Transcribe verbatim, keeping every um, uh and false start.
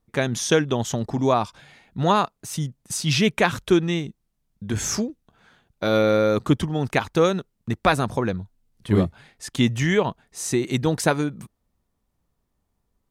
quand même seul dans son couloir. Moi, si, si j'ai cartonné de fou, euh, que tout le monde cartonne, n'est pas un problème. Tu oui. vois. Ce qui est dur, c'est... Et donc, ça veut...